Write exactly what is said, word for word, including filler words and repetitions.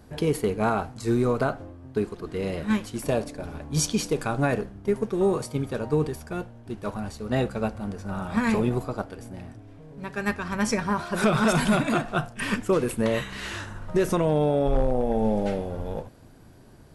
形成が重要だということで、はい、小さいうちから意識して考えるっていうことをしてみたらどうですかといったお話をね伺ったんですが、はい、興味深かったですね。なかなか話が弾みましたねそうですね。でその